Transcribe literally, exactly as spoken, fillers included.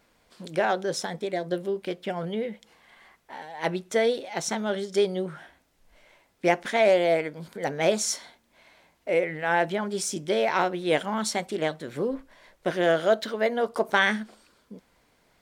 gare de Saint-Hilaire-de-Vaux qui étions venus, euh, habiter à Saint-Maurice-des-Noux. Puis après euh, la messe, euh, nous avions décidé à Aveyron, Saint-Hilaire-de-Vaux, pour retrouver nos copains.